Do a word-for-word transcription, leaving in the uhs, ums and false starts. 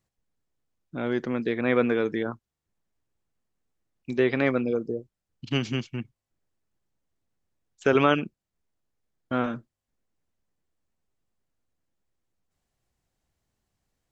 अभी तो मैं देखना ही बंद कर दिया। देखना ही बंद कर दिया। सलमान। हाँ।